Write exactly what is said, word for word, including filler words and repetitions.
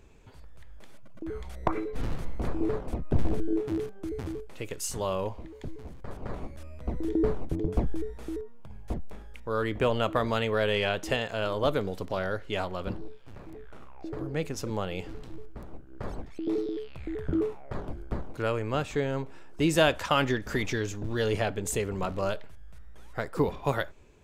Take it slow. We're already building up our money. We're at a uh, ten, uh, eleven multiplier. Yeah, eleven. So we're making some money. Glowy mushroom. These uh, conjured creatures really have been saving my butt. All right, cool. All right.